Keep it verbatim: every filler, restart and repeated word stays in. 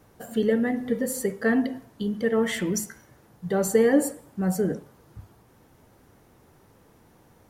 A filament to the second interosseous Dosale's muscle.